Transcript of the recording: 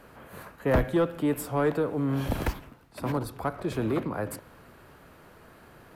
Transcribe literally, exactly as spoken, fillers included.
reagiert, geht es heute um, ich sag mal, das praktische Leben als